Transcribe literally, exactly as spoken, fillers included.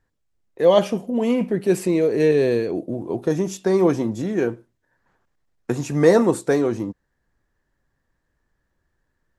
Eu acho ruim, porque assim, eu- é, o, o que a gente tem hoje em dia, a gente menos tem hoje em